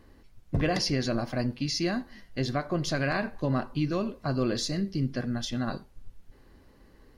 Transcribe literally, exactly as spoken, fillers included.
Gràcies a la franquícia es va consagrar com a ídol adolescent internacional.